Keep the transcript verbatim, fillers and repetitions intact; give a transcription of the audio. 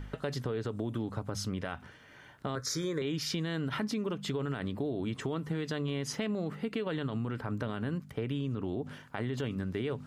까지 더해서 모두 갚았습니다. 어, 지인 A씨는 한진그룹 직원은 아니고 이 조원태 회장의 세무 회계 관련 업무를 담당하는 대리인으로 알려져 있는데요.